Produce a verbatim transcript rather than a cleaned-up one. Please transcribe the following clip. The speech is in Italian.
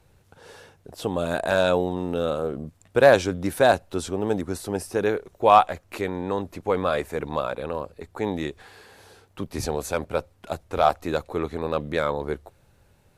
insomma è un pregio, il difetto secondo me di questo mestiere qua è che non ti puoi mai fermare, no? E quindi tutti siamo sempre attratti da quello che non abbiamo, per